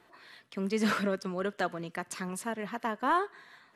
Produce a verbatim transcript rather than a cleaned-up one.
경제적으로 좀 어렵다 보니까 장사를 하다가